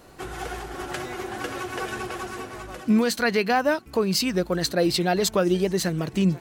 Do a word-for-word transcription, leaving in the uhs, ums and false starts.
Nuestra llegada coincide con las tradicionales cuadrillas de San Martín.